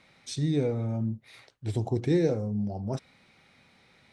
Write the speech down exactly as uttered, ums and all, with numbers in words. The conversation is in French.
Si, hem, de ton côté, heu, moi moi